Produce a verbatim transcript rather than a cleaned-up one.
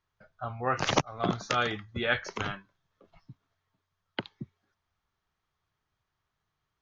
and worked alongside the X-Men.